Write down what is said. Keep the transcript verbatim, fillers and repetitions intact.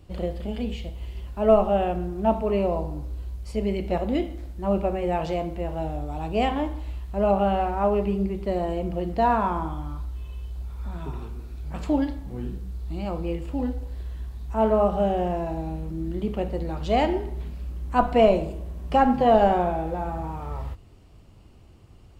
très très riche. Alors, euh, Napoléon s'est perdu, n'avait pas mis d'argent pour euh, à la guerre. Alors, euh, avait vingut emprunté à, à, à foule. Oui. Eh, avait le foule. Alors, euh, lui prêtait de l'argent. Après, quand euh, la